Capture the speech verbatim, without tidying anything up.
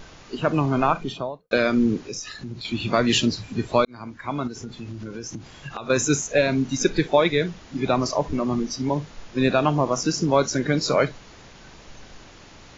Ich habe nochmal nachgeschaut. Ähm, ist natürlich, weil wir schon so viele Folgen haben, kann man das natürlich nicht mehr wissen. Aber es ist ähm, die siebte Folge, die wir damals aufgenommen haben mit Simon. Wenn ihr da nochmal was wissen wollt, dann könnt ihr euch